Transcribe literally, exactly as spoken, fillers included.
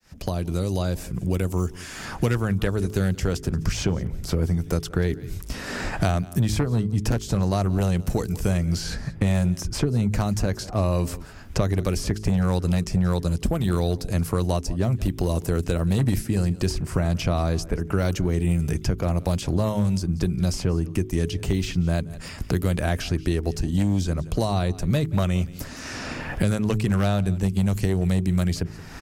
apply to their life and whatever whatever endeavor that they're interested in pursuing. So I think that that's great. Um, and you certainly, you touched on a lot of really important things, and certainly in context of talking about a sixteen-year-old, a nineteen-year-old, and a twenty-year-old, and for lots of young people out there that are maybe feeling disenfranchised, that are graduating and they took on a bunch of loans and didn't necessarily get the education that they're going to actually be able to use and apply to make money, and then looking around and thinking, okay, well, maybe money's a